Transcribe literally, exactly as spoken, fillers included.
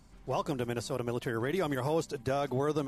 Welcome to Minnesota Military Radio. I'm your host, Doug Wortham.